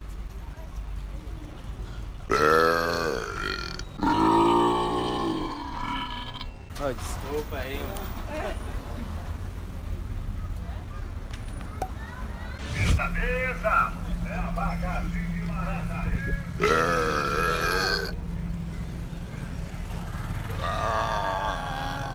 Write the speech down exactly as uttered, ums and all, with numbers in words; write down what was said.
Oh, desculpa aí, mano. Essa mesa é a bagagem de Marataí.